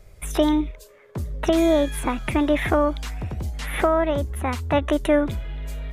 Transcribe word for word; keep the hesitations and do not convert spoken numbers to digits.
sixteen, three eights are twenty-four, four eights are thirty-two,